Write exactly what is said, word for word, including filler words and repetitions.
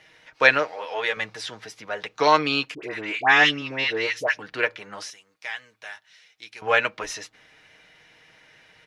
Bueno, o obviamente es un festival de cómic, eh, de anime, de esta cultura que nos encanta y que bueno, pues es